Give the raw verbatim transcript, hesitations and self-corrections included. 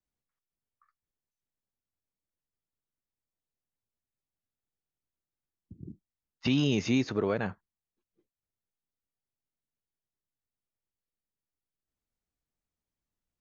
Sí, sí, súper buena.